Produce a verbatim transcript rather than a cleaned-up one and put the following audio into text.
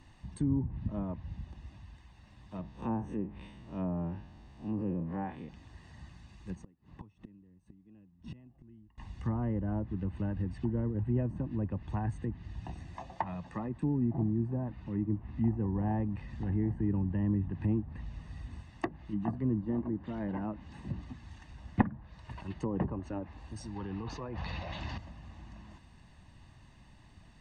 two uh, uh, plastic uh, almost like a bracket that's like pushed in there. So you're gonna gently pry it out with a flathead screwdriver. If you have something like a plastic uh, pry tool, you can use that, or you can use a rag right here so you don't damage the paint. You're just gonna gently pry it out until it comes out. This is what it looks like.